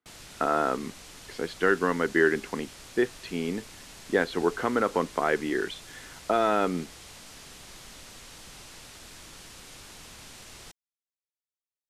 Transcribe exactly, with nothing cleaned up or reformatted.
Um, because I started growing my beard in twenty fifteen. Yeah, so we're coming up on five years. Um,